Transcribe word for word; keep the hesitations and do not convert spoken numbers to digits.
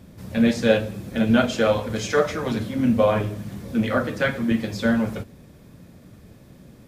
And they said, in a nutshell, if a structure was a human body, then the architect would be concerned with the